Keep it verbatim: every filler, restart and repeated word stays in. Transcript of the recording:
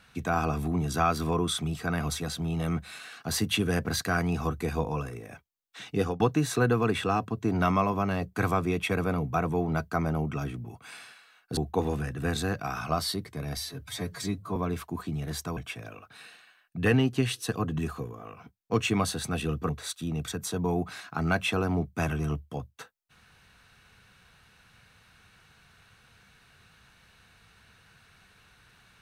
Vytáhla vůně zázvoru smíchaného s jasmínem a syčivé prskání horkého oleje. Jeho boty sledovaly šlápoty namalované krvavě červenou barvou na kamennou dlažbu. Kovové dveře a hlasy, které se překřikovaly v kuchyni restaurace. Danny těžce oddychoval. Očima se snažil prut stíny před sebou a na čele mu perlil pot.